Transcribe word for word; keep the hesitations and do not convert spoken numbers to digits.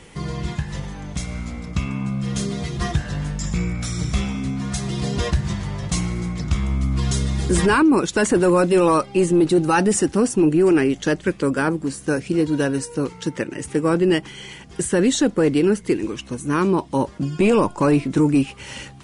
Znamo šta se dogodilo između dvadeset osmog juna i četvrtog avgusta hiljadu devetsto četrnaeste. godine sa više pojedinosti nego što znamo o bilo kojih drugih